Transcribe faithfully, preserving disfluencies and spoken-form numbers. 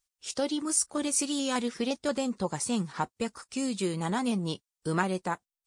一人息子レスリー・アルフレッド・デントがせんはっぴゃくきゅうじゅうななねんに生まれた。